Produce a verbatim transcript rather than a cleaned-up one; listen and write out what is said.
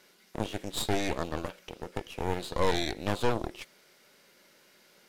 As you can see on the left of the picture is a nozzle which